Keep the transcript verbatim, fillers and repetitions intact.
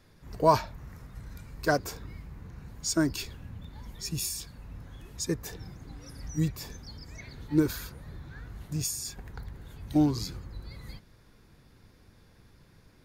trois, quatre, cinq, six, sept, huit, neuf, dix, onze.